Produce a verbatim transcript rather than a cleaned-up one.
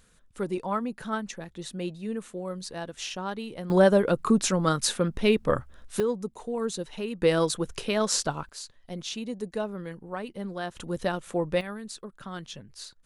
For the army, contractors made uniforms out of shoddy and leather accoutrements from paper, filled the cores of hay bales with kale stalks, and cheated the government right and left without forbearance or conscience.